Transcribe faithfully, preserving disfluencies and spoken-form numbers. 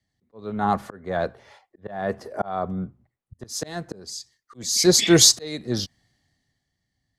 people to not forget that um, DeSantis, whose sister state is